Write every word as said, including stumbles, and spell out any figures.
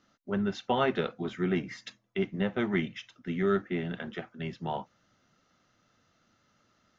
When the Spider was released, it never reached the European and Japanese markets.